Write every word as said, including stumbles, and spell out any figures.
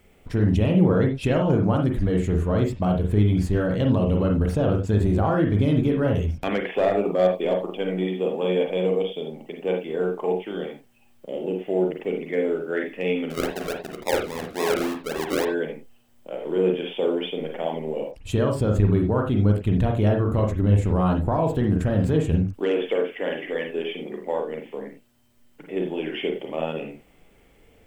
In January, Shell had won the commissioner's race by defeating Sierra Enlow November seventh, says he's already beginning to get ready. I'm excited about the opportunities that lay ahead of us in Kentucky agriculture, and I uh, look forward to putting together a great team and working with the department employees that are there and uh, really just servicing the Commonwealth. Shell says he'll be working with Kentucky Agriculture Commissioner Ryan Krallstein to transition. Really starts trying to transition the department from his leadership to mine, and